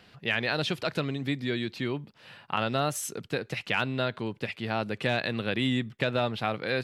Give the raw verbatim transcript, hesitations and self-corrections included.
يعني أنا شفت أكتر من فيديو يوتيوب على ناس بتحكي عنك وبتحكي هذا كائن غريب كذا مش عارف إيش.